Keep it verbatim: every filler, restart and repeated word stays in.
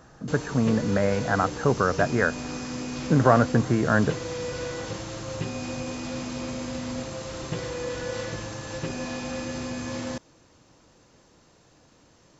between May and October of that year. Vrana Sinti earned